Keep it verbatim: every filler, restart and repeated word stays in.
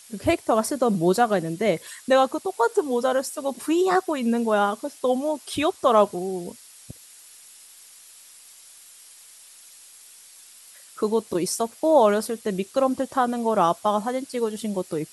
그 캐릭터가 쓰던 모자가 있는데 내가 그 똑같은 모자를 쓰고 브이 하고 있는 거야. 그래서 너무 귀엽더라고. 그것도 있었고 어렸을 때 미끄럼틀 타는 거를 아빠가 사진 찍어주신 것도 있고